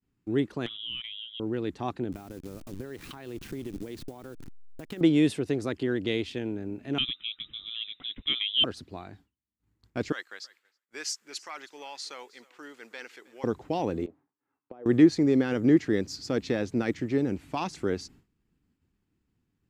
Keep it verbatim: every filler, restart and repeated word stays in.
reclaim. We're really talking about is a, a very highly treated wastewater that can be used for things like irrigation and, and water supply. That's right, Chris. This, this project will also improve and benefit water quality by reducing the amount of nutrients such as nitrogen and phosphorus